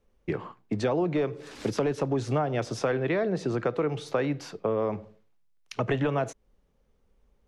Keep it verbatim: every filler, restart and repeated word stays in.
Идеология представляет собой знание о социальной реальности, за которым стоит э, определенная оценка.